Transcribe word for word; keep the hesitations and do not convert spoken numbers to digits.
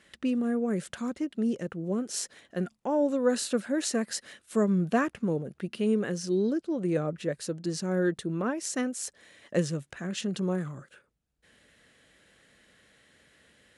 be my wife taught it me at once, and all the rest of her sex from that moment became as little the objects of desire to my sense as of passion to my heart.